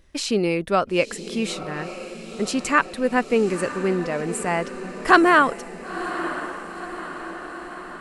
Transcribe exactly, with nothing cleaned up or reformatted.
Vishnu dwelt the executioner, and she tapped with her fingers at the window and said, "Come out!"